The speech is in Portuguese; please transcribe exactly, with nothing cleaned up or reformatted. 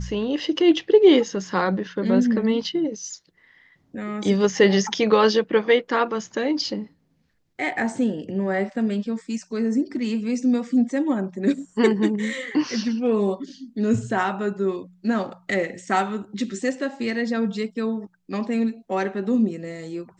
Sim, e fiquei de preguiça, sabe? Foi Uhum. basicamente isso. E Nossa, que você disse que gosta de aproveitar bastante? é assim, não é também que eu fiz coisas incríveis no meu fim de semana, entendeu? Uhum. É tipo, no sábado. Não, é, sábado. Tipo, sexta-feira já é o dia que eu não tenho hora pra dormir, né?